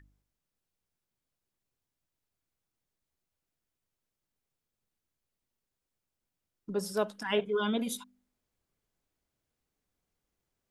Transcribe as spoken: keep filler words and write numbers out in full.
بالظبط عادي، واعملي